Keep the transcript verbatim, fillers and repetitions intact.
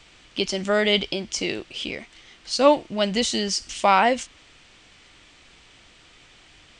gets inverted into here. So when this is five,